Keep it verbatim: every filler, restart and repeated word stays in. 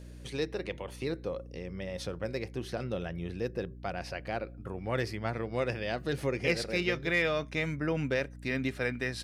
newsletter, que por cierto, eh, me sorprende que esté usando la newsletter para sacar rumores y más rumores de Apple, porque es que repente... yo creo que en Bloomberg tienen diferentes